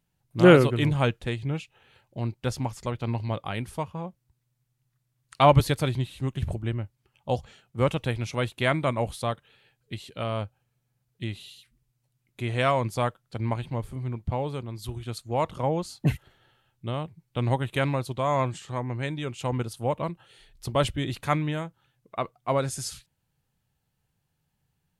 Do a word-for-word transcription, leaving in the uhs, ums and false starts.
Ne? Ja, also genau. Inhalttechnisch. Und das macht es, glaube ich, dann nochmal einfacher. Aber bis jetzt hatte ich nicht wirklich Probleme. Auch wörtertechnisch, weil ich gern dann auch sage, ich, äh, ich gehe her und sage, dann mache ich mal fünf Minuten Pause und dann suche ich das Wort raus. Ne? Dann hocke ich gern mal so da und schaue am Handy und schaue mir das Wort an. Zum Beispiel, ich kann mir, aber das ist